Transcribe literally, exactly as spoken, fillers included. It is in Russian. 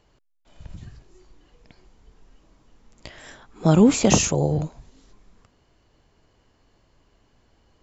маруся шоу